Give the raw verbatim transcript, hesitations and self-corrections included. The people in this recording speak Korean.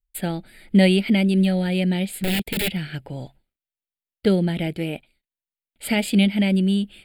너희 하나님 여호와의 말씀을 들으라 하고 또 말하되 사시는 하나님이